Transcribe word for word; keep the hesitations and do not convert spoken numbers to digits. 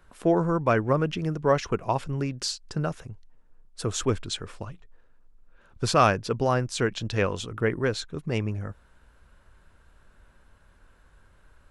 for her by rummaging in the brushwood often leads to nothing, so swift is her flight. Besides, a blind search entails a great risk of maiming her.